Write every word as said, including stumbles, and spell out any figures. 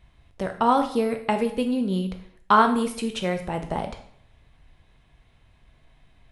They're all here, everything you need, on these two chairs by the bed.